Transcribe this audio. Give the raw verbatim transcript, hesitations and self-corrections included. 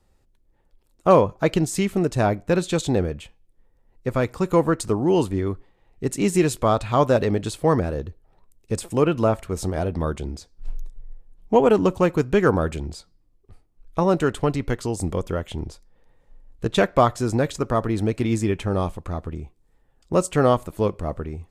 Oh, I can see from the tag that it's just an image. If I click over to the rules view, it's easy to spot how that image is formatted. It's floated left with some added margins. What would it look like with bigger margins? I'll enter twenty pixels in both directions. The checkboxes next to the properties make it easy to turn off a property. Let's turn off the float property.